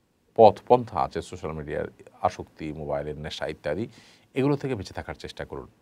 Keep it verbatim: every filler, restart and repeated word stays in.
পথ পন্থা আছে সোশ্যাল মিডিয়ার আসক্তি, মোবাইলের নেশা ইত্যাদি, এগুলো থেকে বেঁচে থাকার চেষ্টা করুন।